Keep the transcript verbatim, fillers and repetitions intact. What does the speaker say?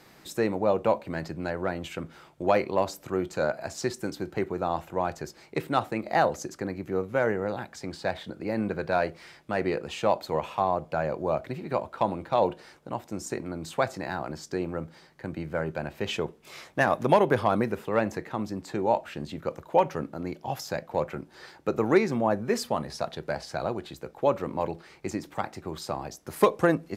theme are well documented, and they range from weight loss through to assistance with people with arthritis. If nothing else, it's going to give you a very relaxing session at the end of a day, maybe at the shops or a hard day at work. And if you've got a common cold, then often sitting and sweating it out in a steam room can be very beneficial. Now, the model behind me, the Florenta, comes in two options. You've got the quadrant and the offset quadrant. But the reason why this one is such a bestseller, which is the quadrant model, is its practical size. The footprint is